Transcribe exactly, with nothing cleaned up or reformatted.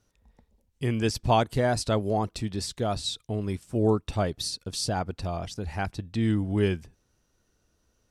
In this podcast, I want to discuss only four types of sabotage that have to do with